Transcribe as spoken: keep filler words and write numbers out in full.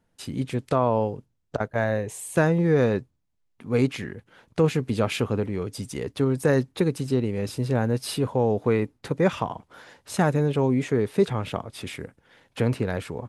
一直到大概三月为止，都是比较适合的旅游季节。就是在这个季节里面，新西兰的气候会特别好，夏天的时候雨水非常少，其实整体来说。